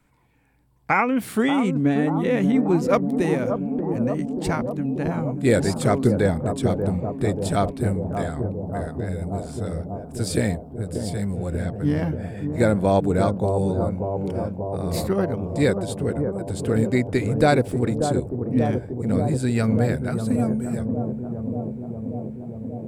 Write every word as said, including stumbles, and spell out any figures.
Alan Freed, man, yeah, he was up there, and they chopped him down. Yeah, they chopped him down. They chopped him. They chopped him down, man. And it was, uh, it's a shame. It's a shame of what happened. Yeah, he got involved with alcohol and uh, destroyed him. Yeah, destroyed him. It destroyed him. They, they, he died at forty-two. Yeah, you know, he's a young man. That was a young man.